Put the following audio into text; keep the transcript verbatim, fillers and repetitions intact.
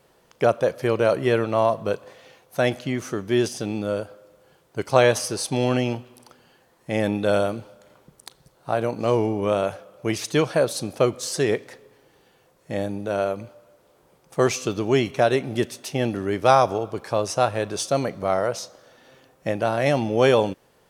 got that filled out yet or not, but thank you for visiting the, the class this morning. And um, I don't know, uh, we still have some folks sick. And um, first of the week, I didn't get to attend a revival because I had the stomach virus, and I am well.